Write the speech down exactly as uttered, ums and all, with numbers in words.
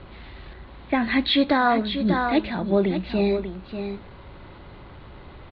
让他知道你在挑拨离间。